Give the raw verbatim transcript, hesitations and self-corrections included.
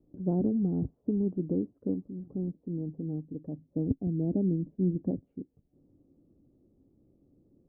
Ativar um máximo de dois campos de conhecimento na aplicação é meramente indicativo.